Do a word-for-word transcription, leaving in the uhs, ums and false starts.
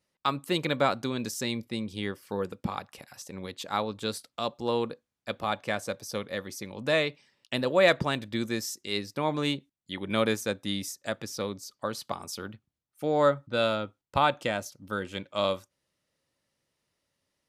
I'm thinking about doing the same thing here for the podcast, in which I will just upload a podcast episode every single day. And the way I plan to do this is normally you would notice that these episodes are sponsored. For the podcast version of